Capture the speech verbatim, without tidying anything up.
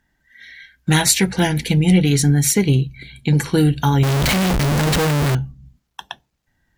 Master-planned communities in the city include Aliante and Montourseux.